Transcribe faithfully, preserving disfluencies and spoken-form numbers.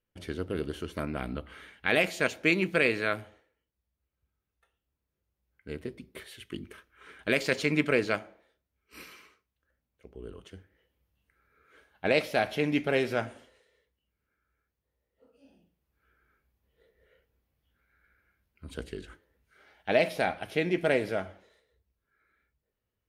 accesa perché adesso sta andando. Alexa, spegni presa. Vedete, tic, si è spenta. Alexa, accendi presa. Troppo veloce. Alexa, accendi presa. Non si è accesa. Alexa, accendi presa.